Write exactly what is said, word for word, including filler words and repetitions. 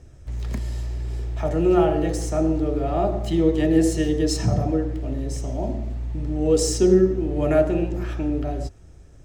하루는 알렉산더가 디오게네스에게 사람을 보내서 무엇을 원하든 한 가지